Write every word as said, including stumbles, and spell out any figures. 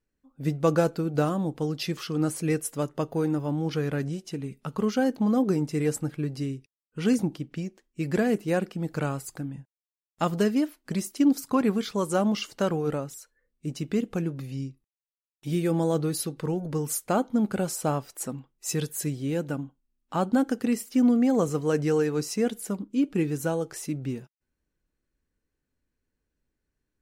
Ведь богатую даму, получившую наследство от покойного мужа и родителей, окружает много интересных людей. Жизнь кипит, играет яркими красками. А вдовев, Кристин вскоре вышла замуж второй раз, и теперь по любви. Ее молодой супруг был статным красавцем, сердцеедом, однако Кристин умело завладела его сердцем и привязала к себе.